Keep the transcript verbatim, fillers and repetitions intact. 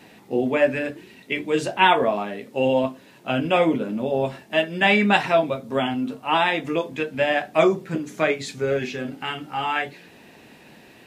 or whether it was Arai or uh, Nolan, or uh, name a helmet brand. I've looked at their open face version and I